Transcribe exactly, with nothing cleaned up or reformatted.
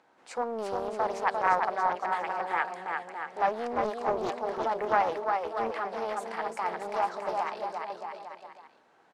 ช่วงนี้บริษัทเรากำลังมีปัญหาอย่างหนักแล้วยิ่งมีโควิดเข้ามาด้วยยิ่งทำให้สถานการณ์ยิ่งแย่เข้าไปใหญ่